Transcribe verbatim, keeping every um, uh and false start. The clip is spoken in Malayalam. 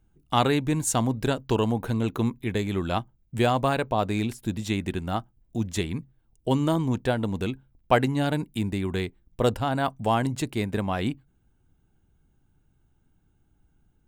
അറേബ്യൻ സമുദ്ര തുറമുഖങ്ങൾക്കും ഇടയിലുള്ള വ്യാപാരപാതയിൽ സ്ഥിതിചെയ്തിരുന്ന ഉജ്ജൈൻ, ഒന്നാം നൂറ്റാണ്ട് മുതൽ പടിഞ്ഞാറൻ ഇന്ത്യയുടെ പ്രധാന വാണിജ്യകേന്ദ്രമായി.